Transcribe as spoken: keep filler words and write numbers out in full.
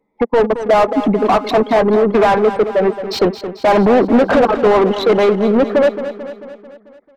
olması lazım ki bizim akşam kendimizi güvenli hissetmemiz için. Yani bu ne kadar doğru bir şey, ne kadar